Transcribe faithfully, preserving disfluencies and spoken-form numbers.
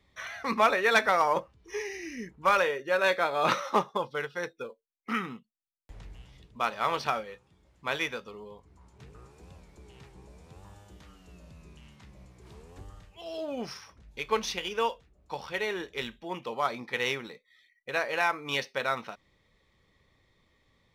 Vale, ya la he cagado. Vale, ya la he cagado. Perfecto. Vale, vamos a ver. Maldito turbo. Uff. He conseguido coger el, el punto. Va, increíble. Era, era mi esperanza.